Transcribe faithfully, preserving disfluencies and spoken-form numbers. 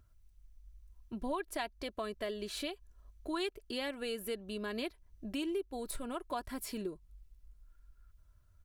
ভোর চারটে পঁয়তাল্লিশে কুয়েত এয়ারওয়েজের বিমানের দিল্লি পৌঁছনোর কথা ছিল।